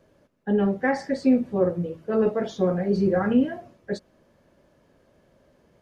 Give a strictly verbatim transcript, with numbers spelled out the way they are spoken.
En el cas que s'informi que la persona és idònia, es